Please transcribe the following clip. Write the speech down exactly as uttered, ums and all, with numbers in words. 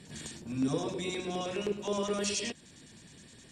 নবী মোর পরশ